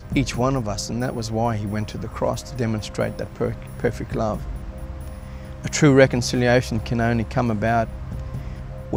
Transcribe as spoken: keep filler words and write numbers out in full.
each one of us, and that was why he went to the cross, to demonstrate that per perfect love. A true reconciliation can only come about